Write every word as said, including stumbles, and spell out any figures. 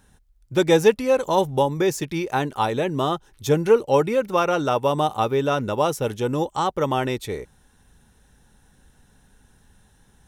The gazetteer of Bombay city and આઈલેન્ડમાં general ઑડિયર દ્વારા લાવવામાં આવેલા નવા સર્જનો આ પ્રમાણે છે.